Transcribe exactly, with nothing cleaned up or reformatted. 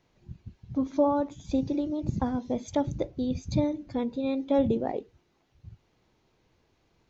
Buford's city limits are west of the Eastern Continental Divide.